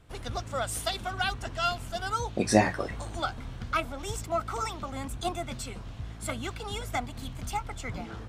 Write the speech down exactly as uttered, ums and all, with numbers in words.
We could look for a safer route to Gull Citadel? Exactly. Look, I've released more cooling balloons into the tube, so you can use them to keep the temperature down.